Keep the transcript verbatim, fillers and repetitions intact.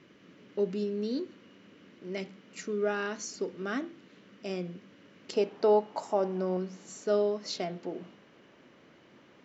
Obimin Natura Stoma and Ketoconazole Shampoo